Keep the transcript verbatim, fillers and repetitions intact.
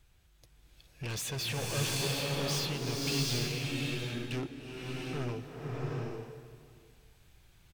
La station offre aussi une piste de de long.